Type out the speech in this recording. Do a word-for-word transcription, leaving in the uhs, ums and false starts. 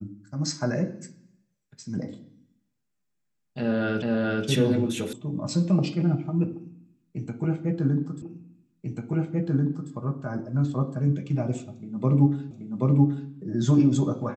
خمس حلقات بس من الاخر. تشيرنوبل شفته. اصل انت المشكله يا محمد، انت كل الحاجات اللي انت انت كل الحاجات اللي انت اتفرجت على انا اتفرجت عليها انت اكيد عارفها، لان برضو لان برضو ذوقي وذوقك واحد.